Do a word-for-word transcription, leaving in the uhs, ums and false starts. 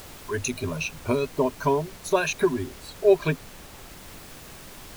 reticulation perth dot com slash careers or click